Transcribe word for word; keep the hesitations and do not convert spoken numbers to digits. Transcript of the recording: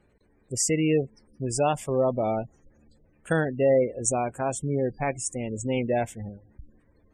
The city of Muzaffarabad, current-day Azad Kashmir, Pakistan, is named after him.